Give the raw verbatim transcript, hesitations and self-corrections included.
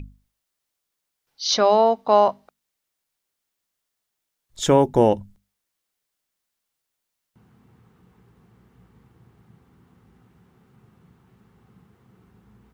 証拠、証拠。